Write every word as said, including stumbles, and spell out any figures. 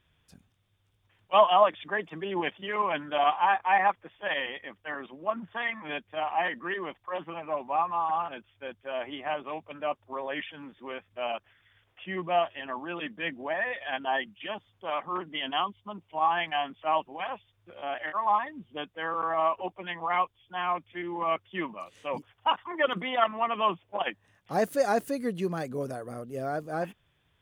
Well, Alex, great to be with you. And uh, I, I have to say, if there's one thing that uh, I agree with President Obama on, it's that uh, he has opened up relations with uh, Cuba in a really big way. And I just uh, heard the announcement flying on Southwest uh, Airlines that they're uh, opening routes now to uh, Cuba. So I'm going to be on one of those flights. I, fi- I figured you might go that route. Yeah, I've, I've